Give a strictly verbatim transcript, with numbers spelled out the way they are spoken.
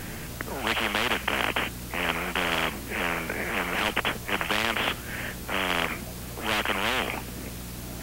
Ricky made it that and uh, and and helped advance um, rock and roll.